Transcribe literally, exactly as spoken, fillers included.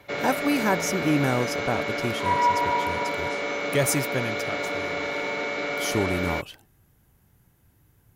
Have we had some emails about the t-shirts and sweatshirts, please? Guess he's been in touch with you. Surely not.